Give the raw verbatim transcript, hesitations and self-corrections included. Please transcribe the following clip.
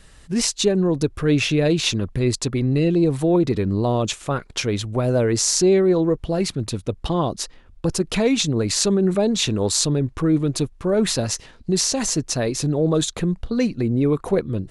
This general depreciation appears to be nearly avoided in large factories where there is serial replacement of the parts, but occasionally some invention or some improvement of process necessitates an almost completely new equipment.